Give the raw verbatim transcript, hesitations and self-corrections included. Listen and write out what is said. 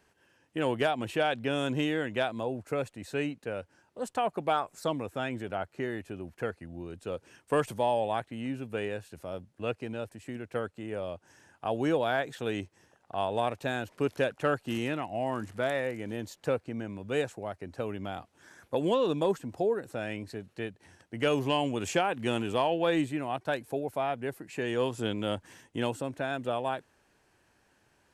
You know, we got my shotgun here and got my old trusty seat. Uh, let's talk about some of the things that I carry to the turkey woods. Uh, first of all, I like to use a vest. If I'm lucky enough to shoot a turkey, uh, I will actually uh, a lot of times put that turkey in an orange bag and then tuck him in my vest where I can tote him out. But one of the most important things that, that, that goes along with a shotgun is always, you know, I take four or five different shells, and, uh, you know, sometimes I like